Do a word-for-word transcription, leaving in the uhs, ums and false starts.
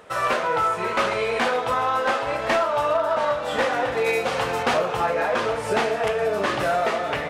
I'll hide myself, darling.